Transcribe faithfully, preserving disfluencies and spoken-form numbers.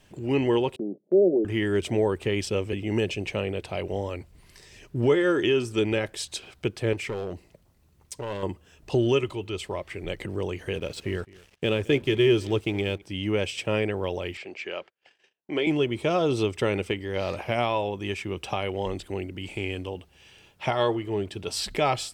when we're looking forward here, it's more a case of, you mentioned China, Taiwan. Where is the next potential um, political disruption that could really hit us here? And I think it is looking at the U S China relationship, mainly because of trying to figure out how the issue of Taiwan is going to be handled. How are we going to discuss